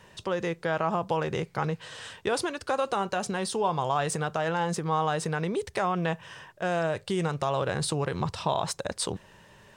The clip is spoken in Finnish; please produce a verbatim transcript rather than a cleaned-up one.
politiikkaa ja rahapolitiikkaa, niin jos me nyt katsotaan tässä näin suomalaisina tai länsimaalaisina, niin mitkä on ne ö, Kiinan talouden suurimmat haasteet sun?